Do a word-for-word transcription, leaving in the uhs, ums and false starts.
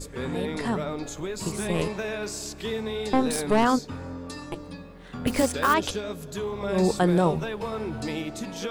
Spinning come, he said, Holmes Brown, because I can't go alone.